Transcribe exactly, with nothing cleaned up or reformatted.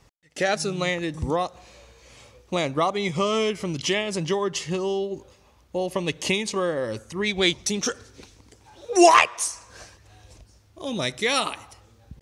Captain landed ro land Robin Hood from the Jets and George Hill well, from the Kings for a three-way team trip. What? Oh my God.